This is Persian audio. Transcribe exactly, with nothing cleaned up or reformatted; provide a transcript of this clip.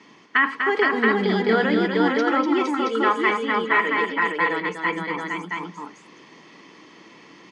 افکار عمومی دارای کنجکاوی سری ناپذیری برای کاربران صدانشناسی هاست.